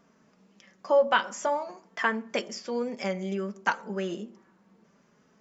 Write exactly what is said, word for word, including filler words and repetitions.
Koh Buck Song Tan Teck Soon and Lui Tuck Yew